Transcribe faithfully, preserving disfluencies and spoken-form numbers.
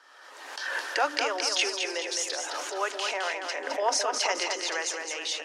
Dugdale's junior minister, Ford Carrington, also attended his resignation.